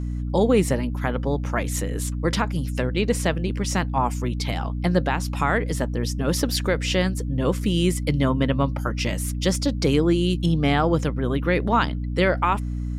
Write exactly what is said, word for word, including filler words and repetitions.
always at incredible prices. We're talking thirty to seventy percent off retail. And the best part is that there's no subscriptions, no fees, and no minimum purchase. Just a daily email with a really great wine. They're off